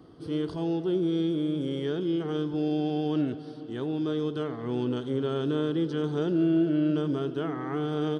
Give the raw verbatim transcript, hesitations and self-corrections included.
في خوض يلعبون يوم يدعون إلى نار جهنم دعا